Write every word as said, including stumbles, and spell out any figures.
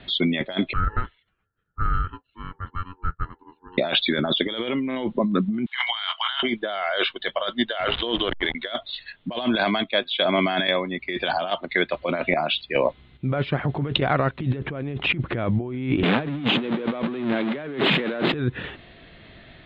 سنیەکان ئاشتی دەناسەکە لەبەرم من وەڵامی داعش و تێپەڕاندنی داعش زۆر زۆر گرنگە بەڵام لە هەمان کاتیش ئەمەمانەیە ئەوەیە کە ئیتر عێراق نەکەوێتە قۆناغی ئاشتیەوە. باشە حکوومەتی عێراقی دەتوانێت چی بکە بۆی هەر هیچ نەبێ با بڵێن هەنگاوێک خێراتر